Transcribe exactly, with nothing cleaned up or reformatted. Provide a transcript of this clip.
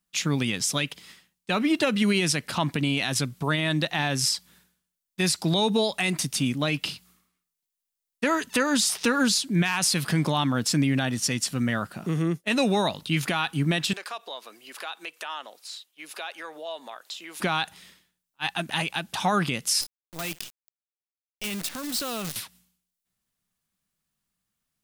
truly is. Like, W W E as a company, as a brand, as this global entity, like, there, there's there's massive conglomerates in the United States of America. Mm-hmm. In the world. You've got, you mentioned a couple of them. You've got McDonald's. You've got your Walmarts. You've got I, I, I, Targets. Like, in terms of